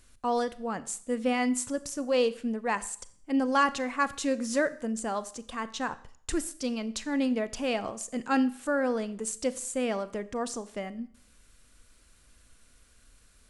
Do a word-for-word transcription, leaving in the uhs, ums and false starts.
All at once the van slips away from the rest, and the latter have to exert themselves to catch up, twisting and turning their tails and unfurling the stiff sail of their dorsal fin.